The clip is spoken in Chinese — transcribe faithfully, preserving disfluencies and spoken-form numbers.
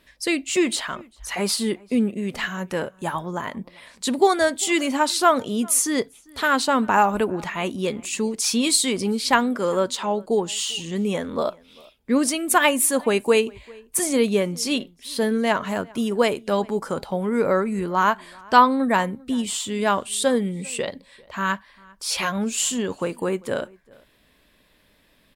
所以剧场才是孕育他的摇篮。只不过呢，距离他上一次踏上百老汇的舞台演出，其实已经相隔了超过十年了。如今再一次回归，自己的演技、声量还有地位都不可同日而语啦，当然必须要慎选他强势回归的